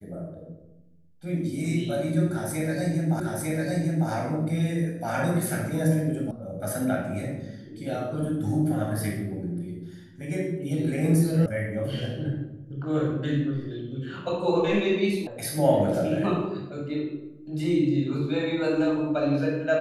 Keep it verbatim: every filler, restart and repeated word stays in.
तो ये वाली जो खासियत है ना, ये खासियत है ना, ये पहाड़ों के पहाड़ों की सर्दियाँ इसलिए मुझे पसंद आती है कि आपको जो धूप वहां पे सेकने को मिलती है। लेकिन ये प्लेन्स में बैठ गया फिर गो बिल्कुल, बिल्कुल और कोहे में भी स्मॉग हो जाता है। ओके जी, जी, उसमें भी मतलब पॉल्यूशन इतना